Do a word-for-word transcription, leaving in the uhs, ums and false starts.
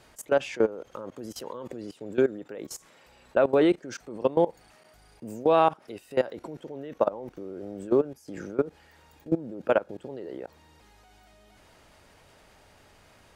slash euh, un, position un, position deux, replace. Là, vous voyez que je peux vraiment voir et faire et contourner par exemple une zone si je veux, ou ne pas la contourner d'ailleurs.